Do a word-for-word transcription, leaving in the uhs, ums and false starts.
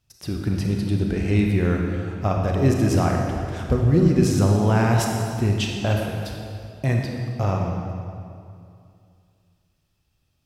to continue to do the behavior uh, that is desired. But really, this is a last-ditch effort. And um,